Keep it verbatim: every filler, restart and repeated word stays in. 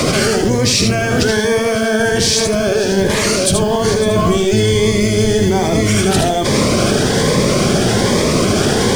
گوش نوشته تو ببینم